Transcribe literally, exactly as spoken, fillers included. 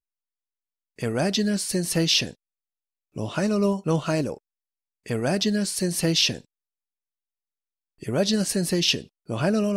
erogenous sensation, ロハイロロロハイロ erogenous sensation, erogenous sensation, ロハイロロ